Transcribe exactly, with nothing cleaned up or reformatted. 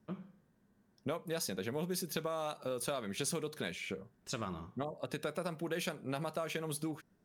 No jasně, takže mohl by si třeba, co já vím, že se ho dotkneš. Třeba no. No a ty ta tam půjdeš a nahmatáš jenom vzduch